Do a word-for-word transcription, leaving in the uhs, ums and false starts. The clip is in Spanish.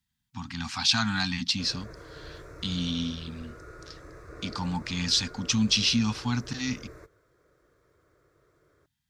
porque lo fallaron al hechizo, y, y como que se escuchó un chillido fuerte